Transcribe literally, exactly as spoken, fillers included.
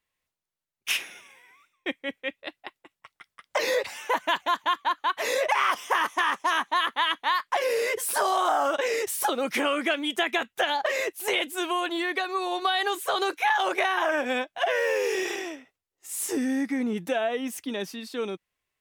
そう、その顔が見たかった。絶望に歪むお前のその顔が。すぐに大好きな師匠の